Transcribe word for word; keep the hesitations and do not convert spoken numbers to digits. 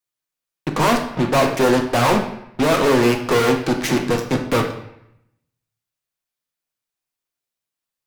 Because without drilling down, you are only going to treat the symptom.